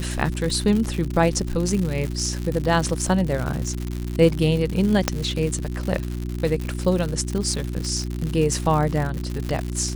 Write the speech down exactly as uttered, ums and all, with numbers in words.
After a swim through bright opposing waves, with a dazzle of sun in their eyes, they had gained an inlet in the shades of a cliff, where they could float on the still surface and gaze far down into the depths.